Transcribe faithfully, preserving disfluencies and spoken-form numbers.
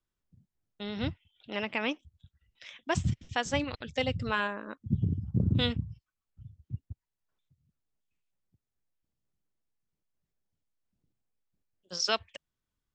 مهم. انا كمان. بس فزي ما قلت لك ما. مم. بالظبط.